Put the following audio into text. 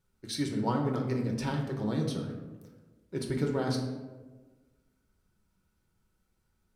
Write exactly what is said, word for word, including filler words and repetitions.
excuse me, why are we not getting a tactical answer? It's because we're asking,